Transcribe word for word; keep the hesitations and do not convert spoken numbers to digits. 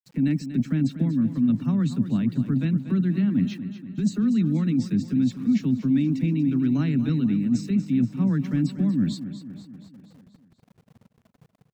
Disconnects the transformer from the power supply to prevent further damage. This early warning system is crucial for maintaining the reliability and safety of power transformers.